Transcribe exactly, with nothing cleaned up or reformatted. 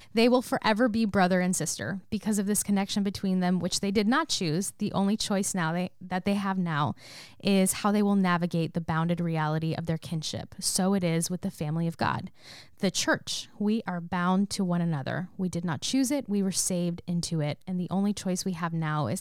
They will forever be brother and sister because of this connection between them, which they did not choose. The only choice now they, that they have now is how they will navigate the bounded reality of their kinship. So it is with the family of God. The church, we are bound to one another. We did not choose it. We were saved into it. And the only choice we have now is